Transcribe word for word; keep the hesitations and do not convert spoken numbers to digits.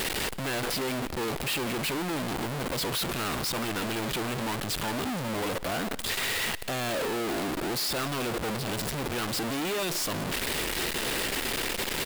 med ett gäng på tjugo personer och hoppas också kunna samla in en miljon kronor på Marknadsfonden. Målet är. Eh, och, och sen håller vi på med lite tv-programsidéer som